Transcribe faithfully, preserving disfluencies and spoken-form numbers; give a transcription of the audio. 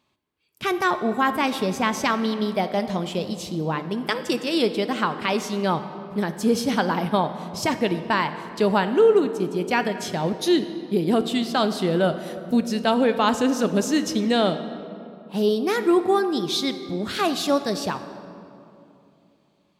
看到五花在学校笑眯眯的跟同学一起玩，铃铛姐姐也觉得好开心哦。那接下来哦，下个礼拜就换露露姐姐家的乔治也要去上学了，不知道会发生什么事情呢？嘿，那如果你是不害羞的小